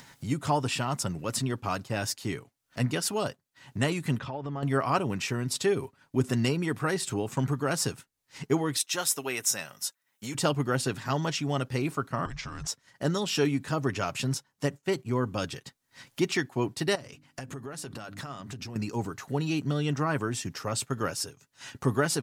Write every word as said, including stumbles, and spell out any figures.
You call the shots on what's in your podcast queue. And guess what? Now you can call them on your auto insurance too with the Name Your Price tool from Progressive. It works just the way it sounds. You tell Progressive how much you want to pay for car insurance, and they'll show you coverage options that fit your budget. Get your quote today at Progressive dot com to join the over twenty-eight million drivers who trust Progressive. Progressive